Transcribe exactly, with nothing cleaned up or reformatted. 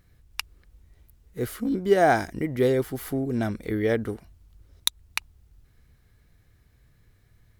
Efunu bi a ne dua yɛ fufuw nam ewia do.